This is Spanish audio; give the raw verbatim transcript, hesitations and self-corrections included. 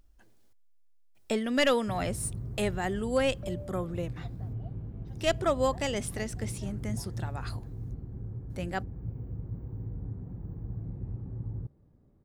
El número uno es evalúe el problema. ¿Qué provoca el estrés que siente en su trabajo? Tenga